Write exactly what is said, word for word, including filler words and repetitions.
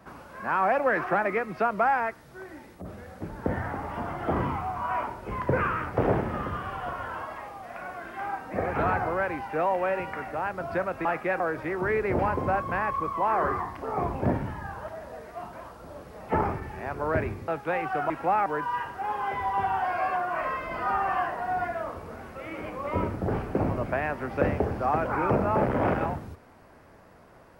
Now Edwards trying to give him some back. Here's Doc Moretti still waiting for Simon Timothy like Edwards. He really wants that match with Flowers. And Moretti, the face of Flowers. The fans are saying Dodge good enough now.